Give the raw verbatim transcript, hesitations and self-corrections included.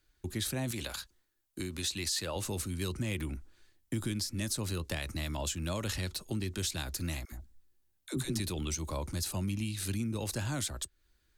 Het is vrijwillig. U beslist zelf of u wilt meedoen. U kunt net zoveel tijd nemen als u nodig hebt om dit besluit te nemen. U kunt dit onderzoek ook met familie, vrienden of de huisarts